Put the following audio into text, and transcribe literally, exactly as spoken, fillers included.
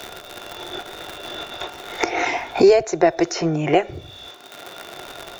Я тебя починили.